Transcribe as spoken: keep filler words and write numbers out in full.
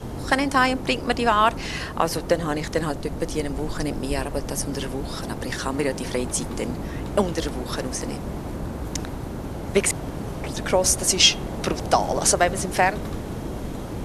Wochenende heim und bringt mir die Ware. Also dann habe ich dann halt etwa die eine Woche nicht mehr Arbeit als unter der Woche. Aber ich kann mir ja die Freizeit dann unter der Woche rausnehmen. Wie gesagt, der Cross, das ist brutal. Also wenn man es im Fernsehen